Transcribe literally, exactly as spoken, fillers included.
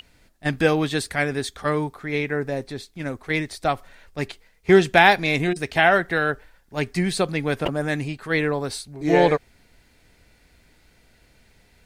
And Bill was just kind of this co-creator that just, you know, created stuff like, here's Batman, here's the character, like do something with him. And then he created all this world. Yeah.